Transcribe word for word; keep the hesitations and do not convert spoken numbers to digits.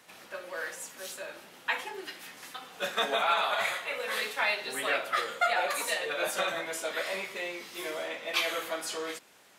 the worst for some. I can't believe I forgot. Wow. I literally tried to just we like. Got through it. Yeah, that's, we did. Yeah, that's something this up. But anything, you know, any other fun stories?